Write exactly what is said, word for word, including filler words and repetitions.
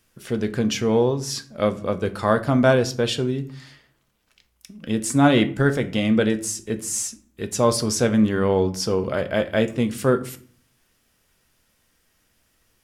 for the controls of, of the car combat especially. It's not a perfect game, but it's it's it's also seven year old. So I, I, I think for